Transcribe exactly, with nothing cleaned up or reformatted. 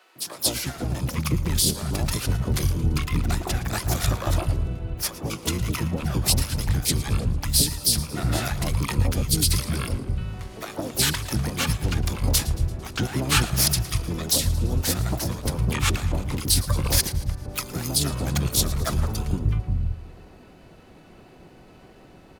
Zukunft.